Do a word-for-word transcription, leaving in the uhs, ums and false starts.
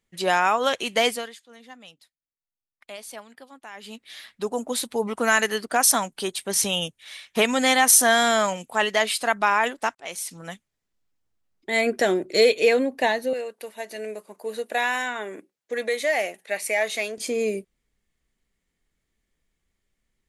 de aula e dez horas de planejamento. Essa é a única vantagem do concurso público na área da educação, porque, tipo assim, remuneração, qualidade de trabalho, tá péssimo, né? É, então, e- eu, no caso, eu tô fazendo meu concurso para o I B G E, para ser agente